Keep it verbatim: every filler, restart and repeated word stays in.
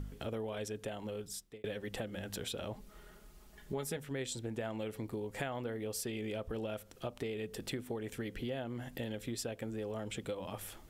Otherwise, it downloads data every ten minutes or so. Once the information has been downloaded from Google Calendar, you'll see the upper left updated to two forty-three p m In a few seconds, the alarm should go off.